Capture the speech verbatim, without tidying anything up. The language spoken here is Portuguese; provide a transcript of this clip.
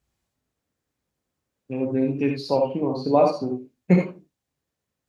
Não, não teve sorte não, se lascou.